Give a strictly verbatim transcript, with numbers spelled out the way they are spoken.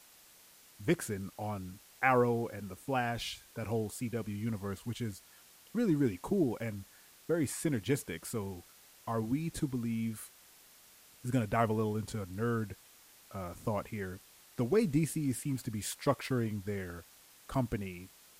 Vixen on Arrow and The Flash, that whole C W universe, which is really, really cool and very synergistic. So are we to believe, this is going to dive a little into a nerd uh, thought here, the way D C seems to be structuring their company